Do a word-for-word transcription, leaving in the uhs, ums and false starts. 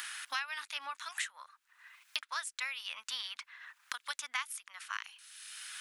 Why were not they more punctual? It was dirty indeed, but what did that signify?